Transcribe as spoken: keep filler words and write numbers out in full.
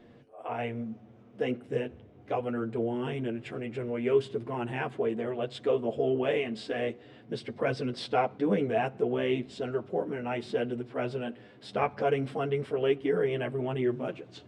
I think that Governor DeWine and Attorney General Yost have gone halfway there. Let's go the whole way and say, Mister President, stop doing that the way Senator Portman and I said to the President, stop cutting funding for Lake Erie in every one of your budgets.